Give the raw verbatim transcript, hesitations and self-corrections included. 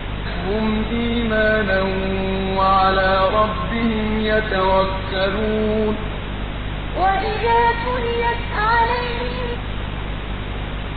هم إيمانا وعلى ربهم يتوكلون وإذا تليت عليهم